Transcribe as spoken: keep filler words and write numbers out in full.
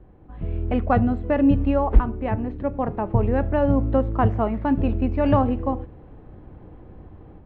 el cual nos permitió ampliar nuestro portafolio de productos calzado infantil fisiológico